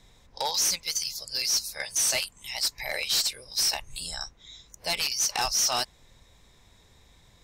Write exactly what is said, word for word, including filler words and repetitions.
All sympathy for Lucifer and Satan has perished through all Saturnia, that is, outside